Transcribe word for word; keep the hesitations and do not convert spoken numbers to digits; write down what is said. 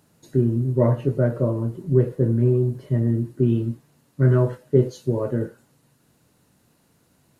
B. Roger Bagaud, with the main tenant being Ranulph Fitzwater.